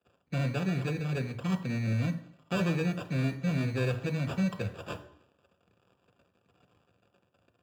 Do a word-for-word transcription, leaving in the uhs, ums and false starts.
And that is really not to be confident in it. Other than to, you know, get a hidden secret.